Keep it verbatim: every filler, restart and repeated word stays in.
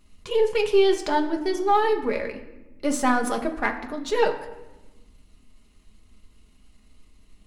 Do you think he is done with his library? It sounds like a practical joke.